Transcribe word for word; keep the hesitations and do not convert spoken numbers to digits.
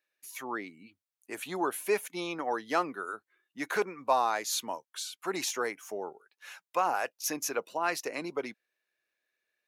three, if you were fifteen or younger, you couldn't buy smokes. Pretty straightforward. But since it applies to anybody